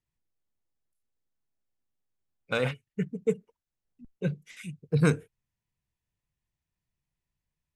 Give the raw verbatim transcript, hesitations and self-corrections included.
أيوة.